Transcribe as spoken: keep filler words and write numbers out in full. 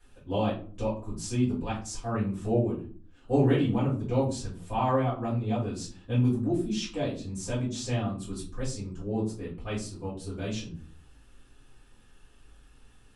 At light, Dot could see the blacks hurrying forward. Already one of the dogs had far outrun the others, and with wolfish gait and savage sounds was pressing towards their place of observation.